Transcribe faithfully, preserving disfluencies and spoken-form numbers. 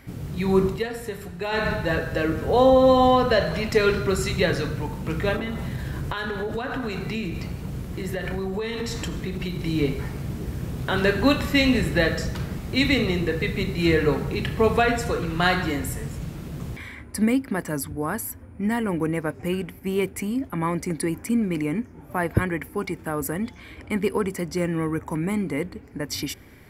you would just safeguard the, the, all the detailed procedures of procurement. And what we did is that we went to P P D A. And the good thing is that even in the P P D A law, it provides for emergencies. To make matters worse, Nalongo never paid V A T amounting to eighteen million five hundred forty thousand, and the Auditor General recommended that she